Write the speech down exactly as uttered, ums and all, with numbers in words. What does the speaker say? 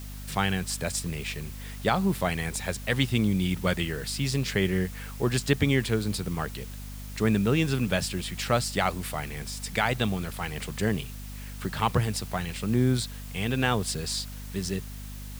finance destination, Yahoo Finance has everything you need, whether you're a seasoned trader or just dipping your toes into the market. Join the millions of investors who trust Yahoo Finance to guide them on their financial journey. For comprehensive financial news and analysis, visit